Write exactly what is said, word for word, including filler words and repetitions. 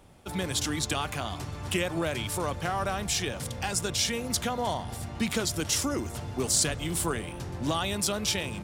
Ministries dot com. Get ready for a paradigm shift as the chains come off, because the truth will set you free. Lions Unchained